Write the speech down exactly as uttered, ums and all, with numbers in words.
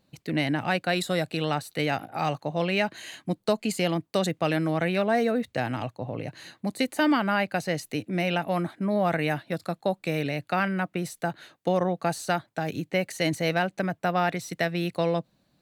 kehittyneenä aika isojakin lasteja alkoholia, mutta toki siellä on tosi paljon nuoria, joilla ei ole yhtään alkoholia. Mutta sitten samanaikaisesti meillä on nuoria, jotka kokeilee kannabista porukassa tai itekseen. Se ei välttämättä vaadi sitä viikonloppua